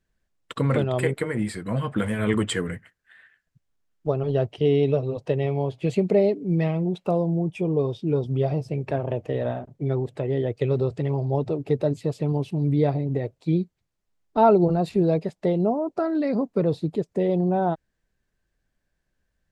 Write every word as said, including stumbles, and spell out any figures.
¿Tú qué me, Bueno, a qué- mí, qué me dices? Vamos a planear algo chévere. bueno, ya que los dos tenemos, yo siempre me han gustado mucho los, los viajes en carretera. Me gustaría, ya que los dos tenemos moto, ¿qué tal si hacemos un viaje de aquí a alguna ciudad que esté no tan lejos, pero sí que esté en una